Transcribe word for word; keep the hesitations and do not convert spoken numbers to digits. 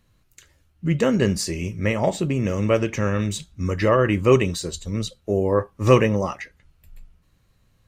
Redundancy may also be known by the terms majority voting systems or voting logic.